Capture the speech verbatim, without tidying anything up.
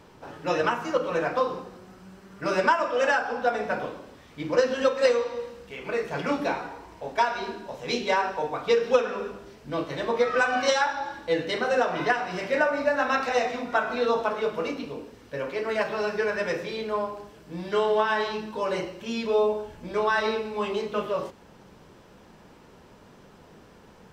Lo demás sí lo tolera todo. Lo demás lo tolera absolutamente a todo. Y por eso yo creo que, hombre, Sanlúcar, o Cádiz, o Sevilla, o cualquier pueblo, nos tenemos que plantear el tema de la unidad. Dice que la unidad nada más que hay aquí un partido, dos partidos políticos, pero que no hay asociaciones de vecinos, no hay colectivos, no hay movimientos sociales.